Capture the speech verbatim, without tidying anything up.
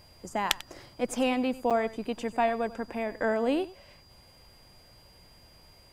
is that it's handy for if you get your firewood prepared early.